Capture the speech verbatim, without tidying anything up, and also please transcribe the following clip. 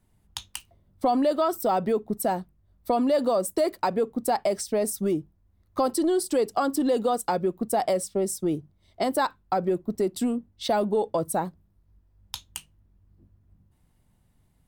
From Lagos to Abeokuta. From Lagos, take Abeokuta Expressway. Continue straight onto Lagos-Abeokuta Expressway. Enter Abeokuta through Sango Ota.